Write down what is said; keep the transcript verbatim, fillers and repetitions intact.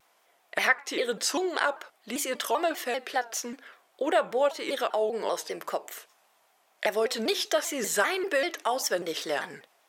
Er hackte ihre Zungen ab, ließ ihr Trommelfell platzen oder bohrte ihre Augen aus dem Kopf. Er wollte nicht, dass sie sein Bild auswendig lernen.